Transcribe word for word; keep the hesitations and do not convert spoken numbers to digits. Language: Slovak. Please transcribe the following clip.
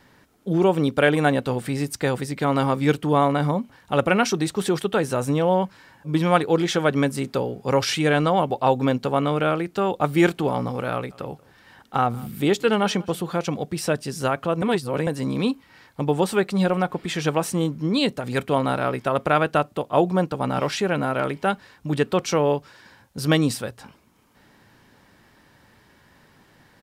úrovni prelínania toho fyzického, fyzikálneho a virtuálneho. Ale pre našu diskusiu, už toto aj zaznelo, by sme mali odlišovať medzi tou rozšírenou alebo augmentovanou realitou a virtuálnou realitou. A vieš teda našim poslucháčom opísať základné rozdiely medzi nimi? Lebo vo svojej knihe rovnako píše, že vlastne nie je tá virtuálna realita, ale práve táto augmentovaná, rozšírená realita bude to, čo zmení svet.